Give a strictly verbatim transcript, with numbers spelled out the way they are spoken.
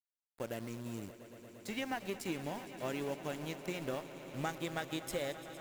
koda ne nyiri. Tije ma gitimo oriwo konyo nyithindo ma ngimagi tek